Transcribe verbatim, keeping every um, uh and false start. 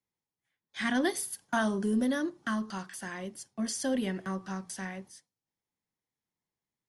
Catalysts are aluminum alkoxides or sodium alkoxides.